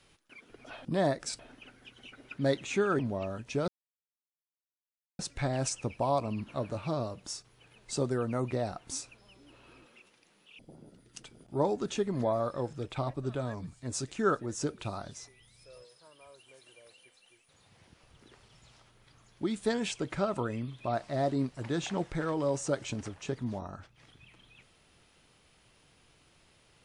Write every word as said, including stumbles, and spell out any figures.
Next, make sure wire just past the bottom of the hubs so there are no gaps. Roll the chicken wire over the top of the dome and secure it with zip ties. We finished the covering by adding additional parallel sections of chicken wire.